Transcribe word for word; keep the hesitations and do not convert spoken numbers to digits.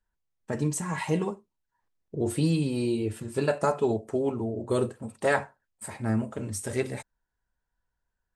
فدي مساحة حلوة، وفي في الفيلا بتاعته بول وجاردن وبتاع، فاحنا ممكن نستغل.